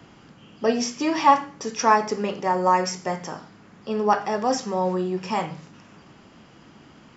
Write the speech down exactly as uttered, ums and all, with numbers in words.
but you still have to try to make their lives better in whatever small way you can